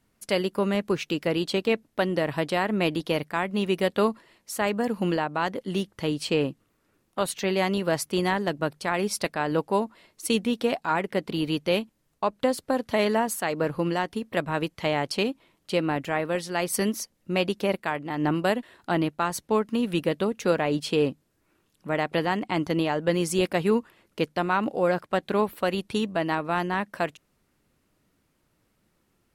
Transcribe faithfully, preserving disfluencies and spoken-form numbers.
ટેલિકોમે પુષ્ટિ કરી છે કે પંદર હજાર મેડિકેર કાર્ડની વિગતો સાયબર હુમલા બાદ લીક થઈ છે. ઓસ્ટ્રેલિયાની વસ્તીના લગભગ ચાળીસ ટકા લોકો સીધી કે આડકતરી રીતે ઓપ્ટસ પર થયેલા સાયબર હુમલાથી પ્રભાવિત થયા છે, જેમાં ડ્રાઈવર્સ લાયસન્સ, મેડિકેર કાર્ડના નંબર અને પાસપોર્ટની વિગતો ચોરાઈ છે. વડાપ્રધાન એન્થની આલ્બનીઝીએ કહ્યું કે તમામ ઓળખપત્રો ફરીથી બનાવવાના ખર્ચ